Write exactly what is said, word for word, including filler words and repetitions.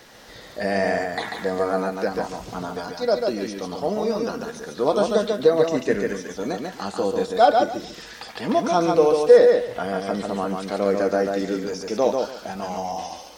えー、電話が鳴ってあの真鍋明という人の本を読んだんですけど、私だけ電話聞いてるんですけどね、あ、そうですかって言って、とても感動して神様に力をいただいているんですけど、あの